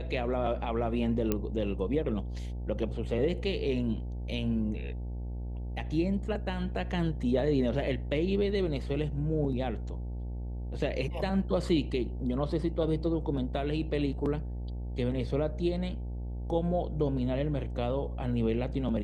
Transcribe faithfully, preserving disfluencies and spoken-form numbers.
que habla, habla bien del, del gobierno. Lo que sucede es que en, en aquí entra tanta cantidad de dinero. O sea, el P I B de Venezuela es muy alto. O sea, es tanto así que yo no sé si tú has visto documentales y películas que Venezuela tiene cómo dominar el mercado a nivel latinoamericano.